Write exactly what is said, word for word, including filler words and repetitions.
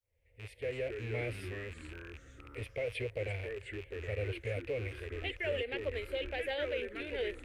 es que haya más espacio para, para los peatones. El problema comenzó el pasado veintiuno de